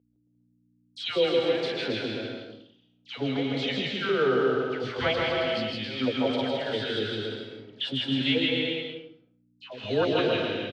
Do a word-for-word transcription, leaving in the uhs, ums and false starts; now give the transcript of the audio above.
So attention to ensure the practices in the foster care system and to make avoid